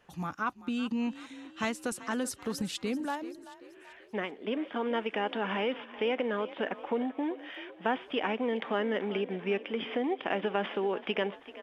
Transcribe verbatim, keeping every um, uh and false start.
Auch mal abbiegen. Heißt das alles bloß nicht stehen bleiben? Nein, Lebensraumnavigator heißt, sehr genau zu erkunden, was die eigenen Träume im Leben wirklich sind, also was so die ganz